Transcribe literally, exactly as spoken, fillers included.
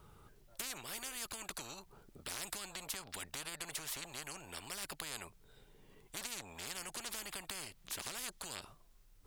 ఈ మైనర్ అకౌంట్కు బ్యాంకు అందించే వడ్డీ రేటును చూసి నేను నమ్మలేకపోయాను. ఇది నేను అనుకున్న దానికంటే చాలా ఎక్కువ.